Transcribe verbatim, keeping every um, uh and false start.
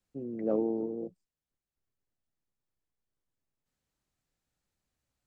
لو